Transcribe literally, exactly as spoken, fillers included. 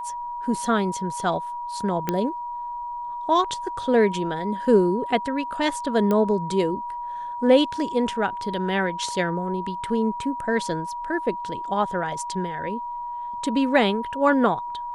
who signs himself Snobling? Ought the clergyman who, at the request of a noble duke, lately interrupted a marriage ceremony between two persons perfectly authorized to marry, to be ranked or not